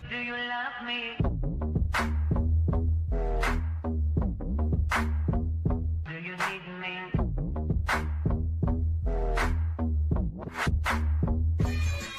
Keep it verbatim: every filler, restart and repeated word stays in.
Do you love me? Do you need me?